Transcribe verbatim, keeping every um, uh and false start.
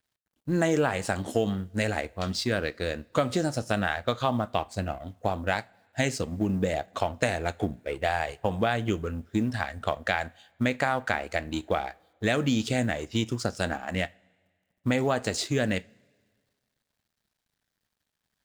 ในหลายสังคมในหลายความเชื่อเหลือเกินความเชื่อทางศาสนาก็เข้ามาตอบสนองความรักให้สมบูรณ์แบบของแต่ละกลุ่มไปได้ผมว่าอยู่บนพื้นฐานของการไม่ก้าวไก่กันดีกว่าแล้วดีแค่ไหนที่ทุกศาสนาเนี่ยไม่ว่าจะเชื่อใน